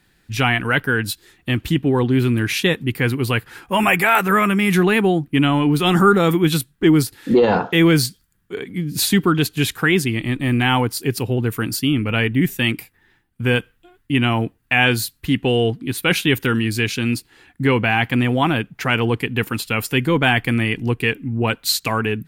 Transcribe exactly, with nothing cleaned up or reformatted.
giant records, and people were losing their shit because it was like, oh my God, they're on a major label. You know, it was unheard of. It was just, it was, yeah, it was super just, just crazy. And, and now it's, it's a whole different scene. But I do think that, you know, as people, especially if they're musicians, go back and they want to try to look at different stuff, so they go back and they look at what started